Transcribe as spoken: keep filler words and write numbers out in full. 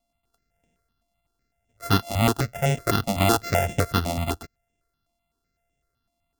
Für Arbeiten werden Leerfläche verwendet.